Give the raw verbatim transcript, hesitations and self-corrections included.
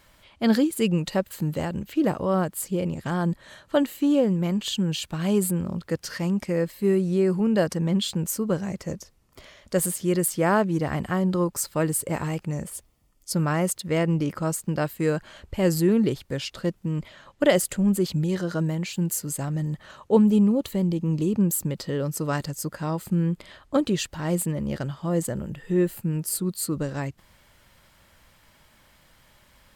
In riesigen Töpfen werden vielerorts hier in Iran von vielen Menschen Speisen und Getränke für je hunderte Menschen zubereitet. Das ist jedes Jahr wieder ein eindrucksvolles Ereignis. Zumeist werden die Kosten dafür persönlich bestritten oder es tun sich mehrere Menschen zusammen, um die notwendigen Lebensmittel und so weiter zu kaufen und die Speisen in ihren Häusern und Höfen zuzubereiten.